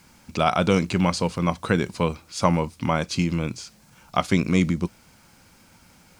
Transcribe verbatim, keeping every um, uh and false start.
Like, I don't give myself enough credit for some of my achievements. I think maybe